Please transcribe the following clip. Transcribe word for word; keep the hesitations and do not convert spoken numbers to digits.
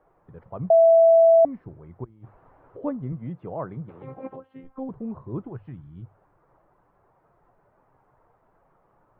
的船亲属违规，欢迎与九二零影音工作室沟通合作事宜。